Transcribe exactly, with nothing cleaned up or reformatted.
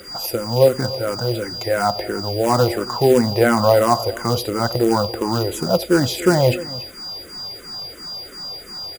So look at that, there's a gap here. The waters were cooling down right off the coast of Ecuador and Peru. So that's very strange.